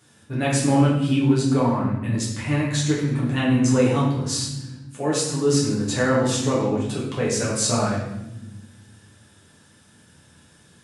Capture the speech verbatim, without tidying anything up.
The next moment he was gone, and his panic-stricken companions lay helpless, forced to listen to the terrible struggle which took place outside.